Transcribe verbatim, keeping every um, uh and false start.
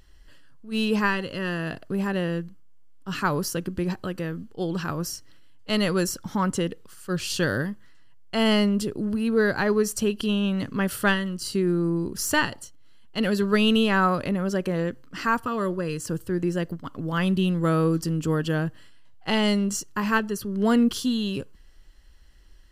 we had a we had a a house, like a big like a old house, and it was haunted for sure. And we were I was taking my friend to set, and it was rainy out, and it was like a half hour away, so through these like winding roads in Georgia. And I had this one key.